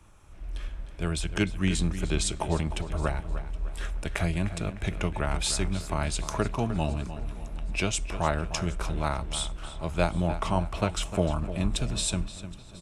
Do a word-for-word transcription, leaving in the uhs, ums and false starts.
There is a good reason for this according to Peratt. The Kayenta pictograph signifies a critical moment just prior to a collapse of that more complex form into the simple